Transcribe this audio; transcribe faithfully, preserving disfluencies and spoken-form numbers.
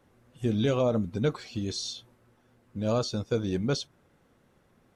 Yelli ɣer medden akk tekyes, nniɣ-asent ta d yemma-s.